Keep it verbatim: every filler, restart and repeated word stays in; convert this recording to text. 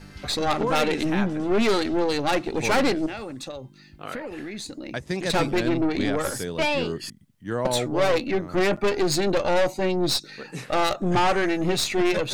talks a lot about it, and happening. you really, really like it, which Hoarding. I didn't know until right. fairly recently. I think at how big into it we you have were. To say, like, you're, you're all That's right. Your uh, grandpa is into all things uh, modern in history of